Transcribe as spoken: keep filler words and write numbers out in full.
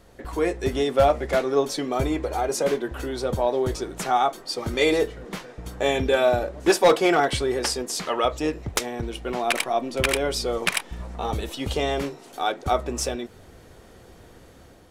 I quit, they gave up, it got a little too money, but I decided to cruise up all the way to the top, so I made it. And uh, this volcano actually has since erupted, and there's been a lot of problems over there, so um, if you can, I, I've been sending